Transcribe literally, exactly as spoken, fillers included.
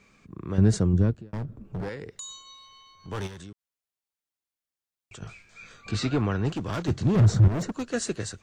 मैंने समझा कि आप गए। बड़ी अजीब, किसी के मरने की बात इतनी आसानी से कोई कैसे कह सकता।